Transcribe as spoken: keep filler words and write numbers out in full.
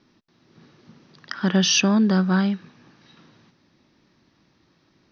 хорошо давай